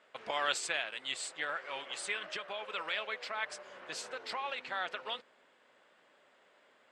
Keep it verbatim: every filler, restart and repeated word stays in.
Barra said, and you you're, oh, you see them jump over the railway tracks. This is the trolley cars that run